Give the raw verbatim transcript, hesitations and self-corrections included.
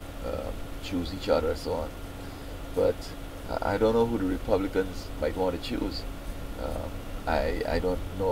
uh, choose each other, so on. But I don't know who the Republicans might want to choose. Um, I I don't know